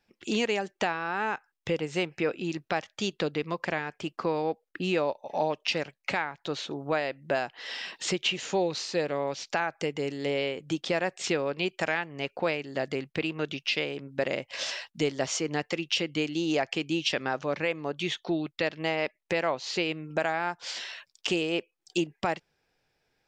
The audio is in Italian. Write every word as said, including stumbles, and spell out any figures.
In realtà, per esempio, il Partito Democratico, io ho cercato sul web se ci fossero state delle dichiarazioni, tranne quella del primo dicembre della senatrice D'Elia che dice ma vorremmo discuterne, però sembra che il partito